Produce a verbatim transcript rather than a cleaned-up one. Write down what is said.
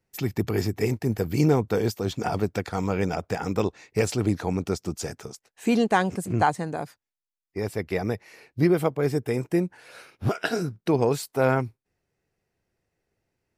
Die Präsidentin der Wiener und der Österreichischen Arbeiterkammer, Renate Anderl. Herzlich willkommen, dass du Zeit hast. Vielen Dank, dass ich da sein darf. Ja, sehr gerne. Liebe Frau Präsidentin, du hast äh,